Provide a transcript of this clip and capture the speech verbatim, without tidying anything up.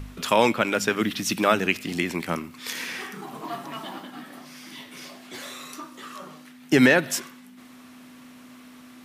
vertrauen kann, dass er wirklich die Signale richtig lesen kann. Ihr merkt,